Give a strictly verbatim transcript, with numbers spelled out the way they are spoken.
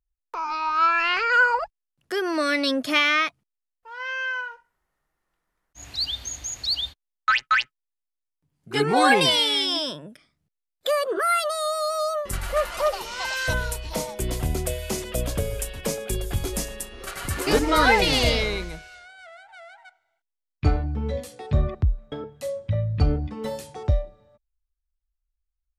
Good morning, Cat. Good morning. morning. Good morning. Good morning.